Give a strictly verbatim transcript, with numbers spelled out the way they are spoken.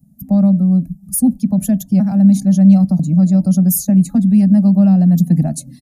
Sporo były słupki poprzeczki, ale myślę, że nie o to chodzi. Chodzi o to, żeby strzelić choćby jednego gola, ale mecz wygrać.